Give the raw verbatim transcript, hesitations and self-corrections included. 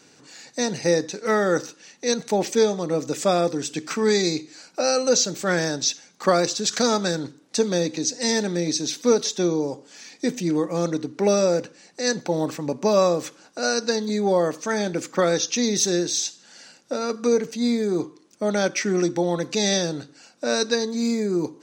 and head to earth in fulfillment of the Father's decree. Uh, listen, friends, Christ is coming to make his enemies his footstool. If you are under the blood and born from above, uh, then you are a friend of Christ Jesus. Uh, but if you are not truly born again, uh, then you